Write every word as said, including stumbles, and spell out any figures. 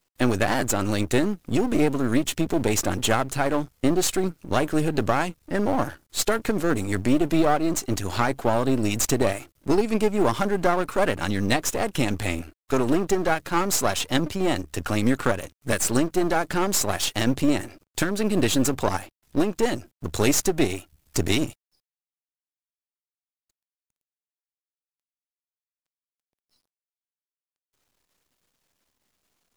And with ads on LinkedIn, you'll be able to reach people based on job title, industry, likelihood to buy, and more. Start converting your B two B audience into high-quality leads today. We'll even give you a one hundred dollars credit on your next ad campaign. Go to linkedin.com slash MPN to claim your credit. That's linkedin.com slash MPN. Terms and conditions apply. LinkedIn, the place to be, to be.